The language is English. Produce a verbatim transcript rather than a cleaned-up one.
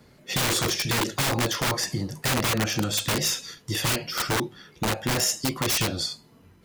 He also studied hard networks in n-dimensional space, defined through Laplace equations.